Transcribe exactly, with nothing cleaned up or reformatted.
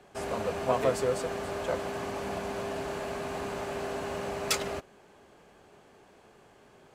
Parfait, c'est ça. Ciao.